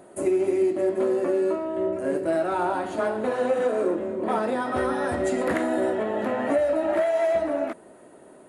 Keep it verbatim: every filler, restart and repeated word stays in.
እጠራሻለሁ ማርያም አንቺን